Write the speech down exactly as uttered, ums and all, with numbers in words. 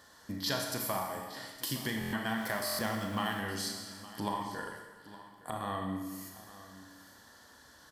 justify keeping Matt House down the minors longer. Um,